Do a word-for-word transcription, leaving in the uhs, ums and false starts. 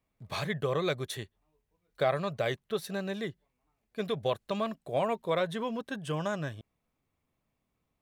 ଭାରି ଡର ଲାଗୁଛି, କାରଣ ଦାୟିତ୍ୱ ସିନା ନେଲି, କିନ୍ତୁ ବର୍ତ୍ତମାନ କ'ଣ କରାଯିବ ମୋତେ ଜଣାନାହିଁ।